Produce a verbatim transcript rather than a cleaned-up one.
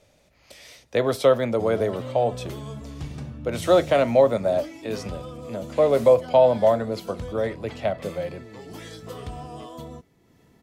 They were serving the way they were called to. But it's really kind of more than that, isn't it? You know, clearly both Paul and Barnabas were greatly captivated.